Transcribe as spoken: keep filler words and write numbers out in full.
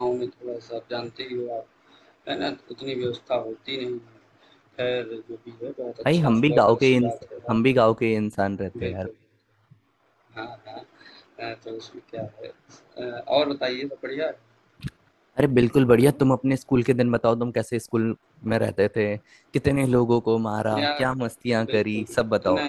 गाँव में थोड़ा सा आप जानते ही हो आप, है ना, उतनी व्यवस्था होती नहीं है। खैर जो भी है बहुत भाई, अच्छा, हम भी बहुत गांव के अच्छी इंस, बात है हम भी गांव के इंसान रहते हैं यार। बिल्कुल। हाँ हाँ। अ, तो उसमें क्या है, अ, और बताइए, सब बढ़िया है? अरे बिल्कुल बढ़िया। तुम अपने स्कूल के दिन बताओ, तुम कैसे स्कूल में रहते थे, कितने लोगों को मारा, यार क्या मस्तियां करी, बिल्कुल। सब बताओ। नहीं